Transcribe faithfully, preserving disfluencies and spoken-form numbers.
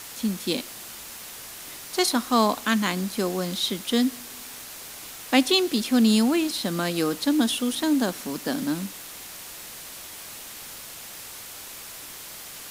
境界。这时候，阿难就问世尊：“白金比丘尼为什么有这么殊胜的福德呢？”